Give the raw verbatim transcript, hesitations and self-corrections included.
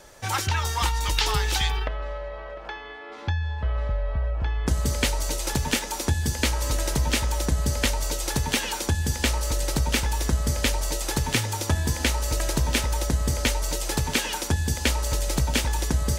I still rock some fine shit.